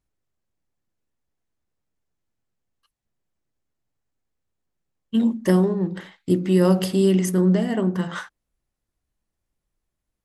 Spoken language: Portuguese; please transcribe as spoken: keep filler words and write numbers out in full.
Então, e pior que eles não deram, tá?